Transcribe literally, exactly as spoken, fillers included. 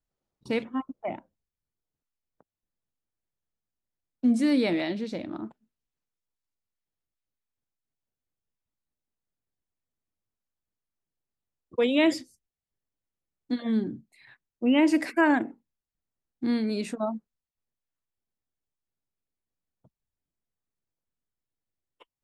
谁拍的呀？你记得演员是谁吗？我应该是，嗯，我应该是看，嗯，你说，